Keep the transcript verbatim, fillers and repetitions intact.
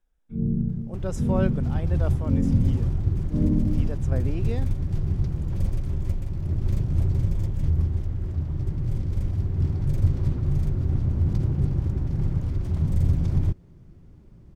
und das Volk und eine davon ist hier. Wieder zwei Wege.